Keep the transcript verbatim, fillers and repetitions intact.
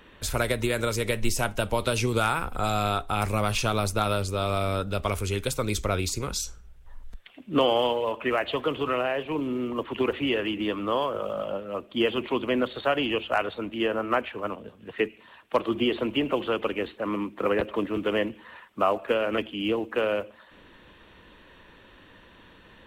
es farà aquest divendres i aquest dissabte pot ajudar a, a rebaixar les dades de, de Palafrugell, que estan disparadíssimes? No, el cribratge el que ens donarà és una fotografia, diríem, no? Aquí és absolutament necessari. Jo ara sentia en Nacho, bueno, de fet, porto dies sentint-los perquè estem treballat conjuntament, val, que aquí el que